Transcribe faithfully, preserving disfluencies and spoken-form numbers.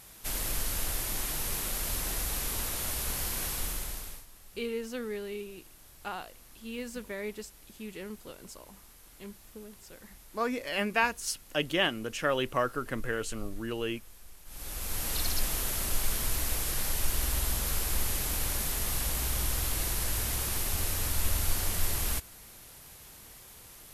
It is a really, uh, he is a very just huge influencer. Influencer. Well, yeah, and that's, again, the Charlie Parker comparison really...